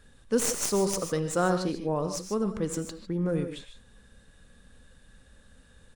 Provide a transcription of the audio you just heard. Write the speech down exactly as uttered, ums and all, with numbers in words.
This source of anxiety was, for the present, removed.